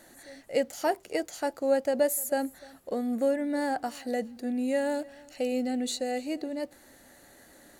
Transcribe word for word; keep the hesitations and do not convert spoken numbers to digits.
اضحك اضحك وتبسم، انظر ما أحلى الدنيا حين نشاهد نت